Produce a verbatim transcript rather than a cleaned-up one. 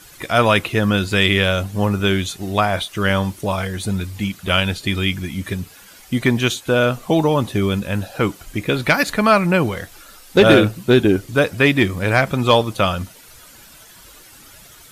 I like him as a uh, one of those last round flyers in the deep dynasty league that you can you can just uh, hold on to and, and hope, because guys come out of nowhere. They uh, do. They do. That they do. It happens all the time.